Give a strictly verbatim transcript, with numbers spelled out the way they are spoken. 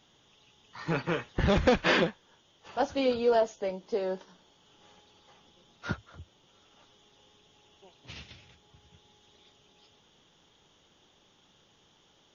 Must be a U S thing, too.